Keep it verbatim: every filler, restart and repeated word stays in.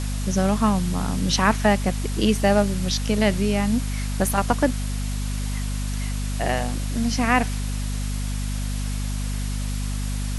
بصراحة ما مش عارفة كانت إيه سبب المشكلة دي يعني، بس أعتقد آآ مش عارفة.